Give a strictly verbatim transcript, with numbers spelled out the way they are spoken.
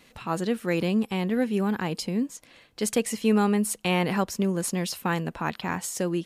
positive rating and a review on iTunes. Just takes a few moments and it helps new listeners find the podcast so we